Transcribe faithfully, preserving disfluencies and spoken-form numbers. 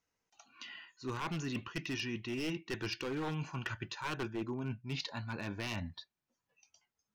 So haben Sie die britische Idee der Besteuerung von Kapitalbewegungen nicht einmal erwähnt.